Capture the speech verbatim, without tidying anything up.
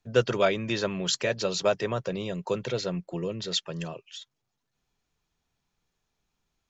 El fet de trobar indis amb mosquets els va témer tenir encontres amb colons espanyols.